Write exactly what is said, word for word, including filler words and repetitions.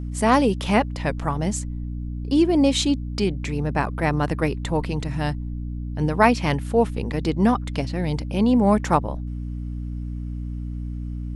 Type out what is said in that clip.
Sally kept her promise, even if she did dream about Grandmother Great talking to her, and the right-hand forefinger did not get her into any more trouble.